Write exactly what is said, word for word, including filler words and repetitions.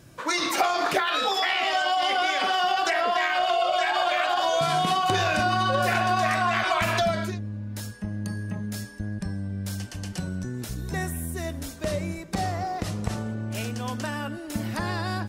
We talk kind of